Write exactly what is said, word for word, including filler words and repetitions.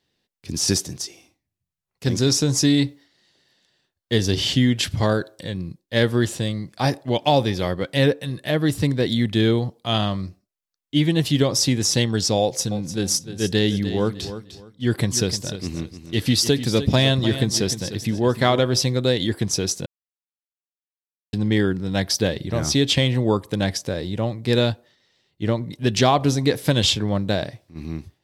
Consistency. Consistency is a huge part in everything. I well, all these are, but in, in everything that you do, um, even if you don't see the same results in this the day you worked, you're consistent. You're consistent. Mm-hmm. If you stick if you to the plan, to the plan, you're consistent. You're consistent. If you work out every single day, you're consistent. In the mirror the next day, you don't yeah. see a change in work the next day. You don't get a, you don't. The job doesn't get finished in one day. Mm-hmm.